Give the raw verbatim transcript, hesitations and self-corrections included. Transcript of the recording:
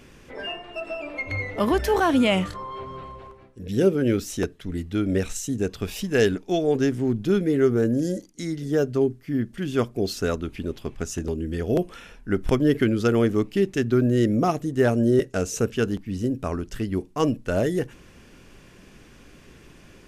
Retour arrière. Bienvenue aussi à tous les deux, merci d'être fidèles au rendez-vous de Mélomanie. Il y a donc eu plusieurs concerts depuis notre précédent numéro. Le premier que nous allons évoquer était donné mardi dernier à Saint-Pierre-des-Cuisines par le trio Antaï.